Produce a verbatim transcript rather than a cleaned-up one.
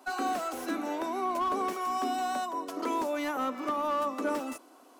آسمون رو روی ابرار